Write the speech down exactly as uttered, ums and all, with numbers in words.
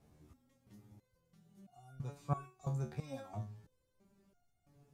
on the front of the panel.